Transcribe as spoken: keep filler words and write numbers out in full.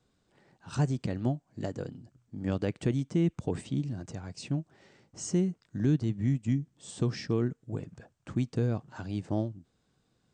radicalement la donne. Mur d'actualité, profil, interaction, c'est le début du social web. Twitter arrivant